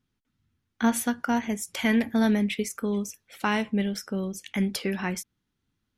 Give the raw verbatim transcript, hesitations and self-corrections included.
Asaka has ten elementary schools, five middle schools, and two high schools.